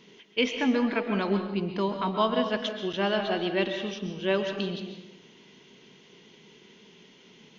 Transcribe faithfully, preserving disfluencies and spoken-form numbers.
És també un reconegut pintor amb obres exposades a diversos museus i instituts.